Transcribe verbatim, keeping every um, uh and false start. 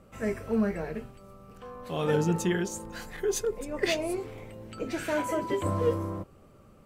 Like, oh my god. Oh, there's the tears. There's a tears. Are you okay? It just sounds so distant.